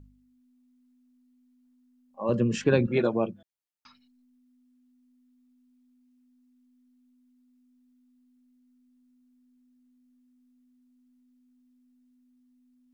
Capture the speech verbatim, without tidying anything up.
اه دي مشكلة كبيرة برضه.